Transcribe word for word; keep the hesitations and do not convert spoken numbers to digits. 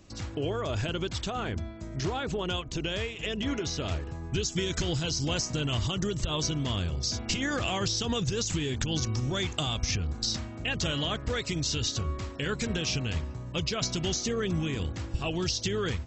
or ahead of its time. Drive one out today and you decide. This vehicle has less than one hundred thousand miles. Here are some of this vehicle's great options: anti-lock braking system, air conditioning, adjustable steering wheel, power steering,